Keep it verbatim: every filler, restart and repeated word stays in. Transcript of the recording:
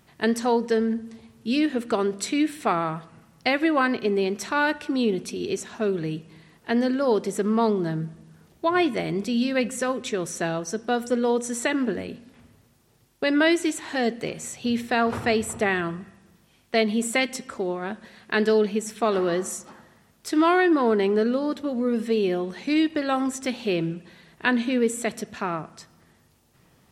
and told them, "You have gone too far. Everyone in the entire community is holy, and the Lord is among them. Why then do you exalt yourselves above the Lord's assembly?" When Moses heard this, he fell face down. Then he said to Korah and all his followers, "Tomorrow morning the Lord will reveal who belongs to him and who is set apart.